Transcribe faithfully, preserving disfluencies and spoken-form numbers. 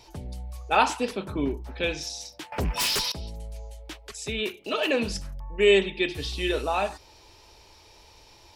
That's difficult because, see, Nottingham's really good for student life.